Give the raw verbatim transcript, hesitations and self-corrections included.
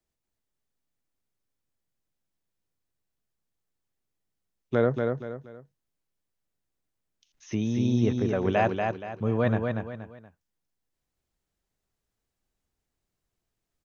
Claro, claro, claro, claro. Sí, Sí, espectacular. espectacular. Muy Muy buena. buena.